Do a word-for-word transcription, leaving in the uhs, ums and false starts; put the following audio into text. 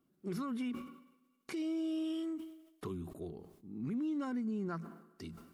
そのうちキーンというこう耳鳴りになっていっ